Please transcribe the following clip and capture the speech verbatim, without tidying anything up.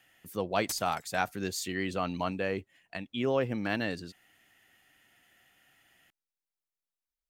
the White Sox after this series on Monday, and Eloy Jimenez is